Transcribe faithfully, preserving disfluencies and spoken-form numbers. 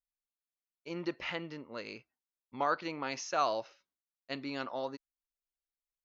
independently marketing myself and being on all these